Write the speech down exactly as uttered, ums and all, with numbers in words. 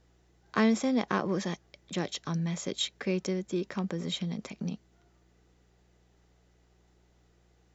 I understand that artworks are judged on message creativity composition and technique